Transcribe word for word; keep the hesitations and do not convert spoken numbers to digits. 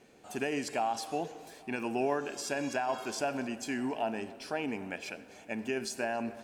Today's gospel, you know, the Lord sends out the seventy-two on a training mission and gives them